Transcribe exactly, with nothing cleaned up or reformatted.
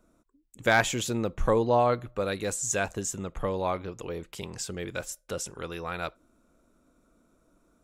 Vasher's in the prologue, but I guess Szeth is in the prologue of the Way of Kings, so maybe that doesn't really line up.